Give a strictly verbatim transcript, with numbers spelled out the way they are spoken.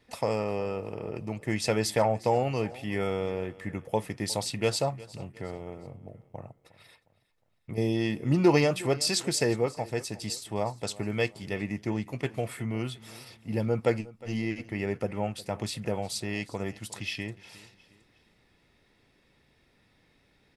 Euh, donc euh, il savait se faire entendre et puis euh, et puis le prof était sensible à ça. Donc euh, bon voilà. Mais mine de rien, tu vois, tu sais ce que ça évoque en fait cette histoire, parce que le mec, il avait des théories complètement fumeuses. Il a même pas grillé qu'il n'y avait pas de vent, que c'était impossible d'avancer, qu'on avait tous triché.